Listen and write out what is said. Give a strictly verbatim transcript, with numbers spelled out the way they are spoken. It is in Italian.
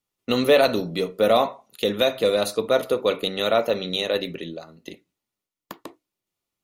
Non v'era dubbio, però, che il vecchio aveva scoperto qualche ignorata miniera di brillanti.